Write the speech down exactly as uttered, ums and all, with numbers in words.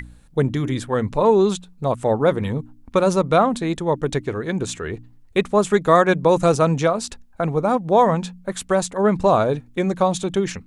When duties were imposed, not for revenue, but as a bounty to a particular industry, it was regarded both as unjust and without warrant expressed or implied in the Constitution.